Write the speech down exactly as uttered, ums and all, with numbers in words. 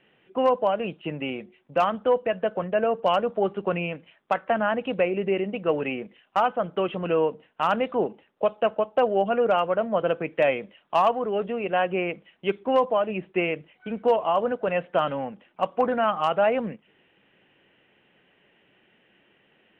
ఎక్కువ పాలు ఇచ్చింది. దాంతో పెద్ద కుండలో పాలు పోసుకొని పట్టణానికి బయలుదేరింది గౌరి. ఆ సంతోషములో ఆమెకు కొత్త కొత్త ఊహలు రావడం మొదలుపెట్టాయి. ఆవు రోజు ఇలాగే ఎక్కువ పాలు ఇస్తే ఇంకో ఆవును కొనేస్తాను, అప్పుడు నా ఆదాయం